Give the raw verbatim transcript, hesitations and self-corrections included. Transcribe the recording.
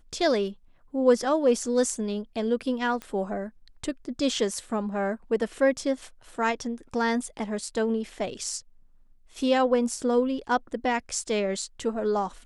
Tilly, who was always listening and looking out for her, took the dishes from her with a furtive, frightened glance at her stony face. Thea went slowly up the back stairs to her loft.